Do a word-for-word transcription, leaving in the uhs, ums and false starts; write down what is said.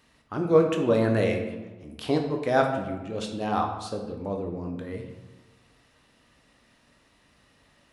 "I'm going to lay an egg and can't look after you just now," said the mother one day.